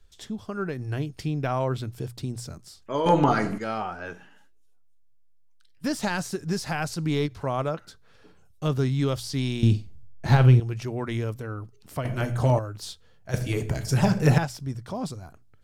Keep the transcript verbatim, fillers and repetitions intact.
two hundred nineteen dollars and fifteen cents. Oh my God. This has to, this has to be a product of the U F C having a majority of their fight night cards at the Apex. It, ha- it has to be the cause of that.